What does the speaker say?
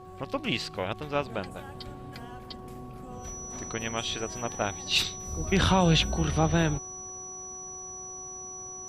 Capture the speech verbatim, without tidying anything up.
No to blisko, ja tam zaraz będę. Tylko nie masz się za co naprawić. Wjechałeś kurwa we mnie.